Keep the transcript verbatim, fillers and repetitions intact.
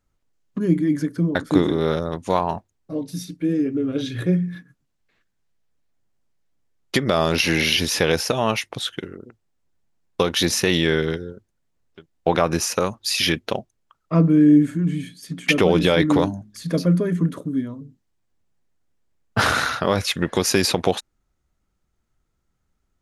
Oui, ex- exactement. à, que, C'est c'est euh, voir. à anticiper et même à gérer. Ok, ben, je- j'essaierai ça, hein. Je pense que faudra que j'essaye euh, regarder ça si j'ai le temps. Ah, ben, il faut- si tu Je l'as te pas, il faut redirai quoi. le. Si t'as pas le temps, il faut le trouver, hein. Ouais, tu me le conseilles cent pour cent.